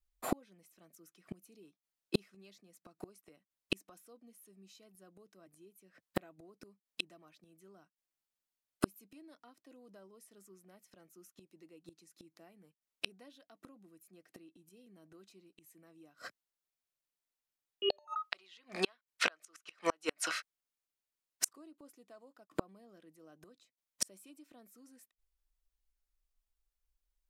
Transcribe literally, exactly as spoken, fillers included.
Ухоженность французских матерей, их внешнее спокойствие и способность совмещать заботу о детях, работу и домашние дела. Постепенно автору удалось разузнать французские педагогические тайны и даже опробовать некоторые идеи на дочери и сыновьях. Режим дня французских младенцев. Вскоре после того, как Памела родила дочь, соседи-французы